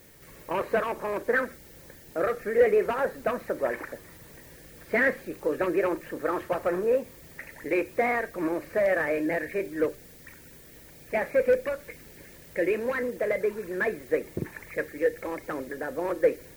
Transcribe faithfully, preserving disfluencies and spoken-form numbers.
en se rencontrant, refluaient les vases dans ce golfe. C'est ainsi qu'aux environs de Sous-François Ier, les terres commencèrent à émerger de l'eau. C'est à cette époque que les moines de l'abbaye de Maillezais, chef-lieu de canton de la Vendée,